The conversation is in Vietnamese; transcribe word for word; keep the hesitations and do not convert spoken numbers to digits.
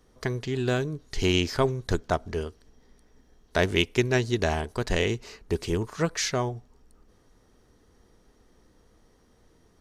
căn trí lớn thì không thực tập được. Tại vì Kinh A Di Đà có thể được hiểu rất sâu.